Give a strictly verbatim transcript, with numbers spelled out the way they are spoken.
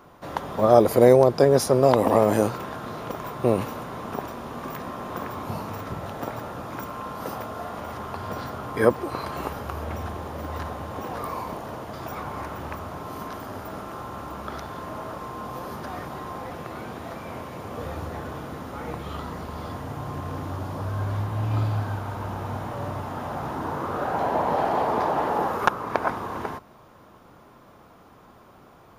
Well, if it ain't one thing, it's another around here. Hmm. Yep.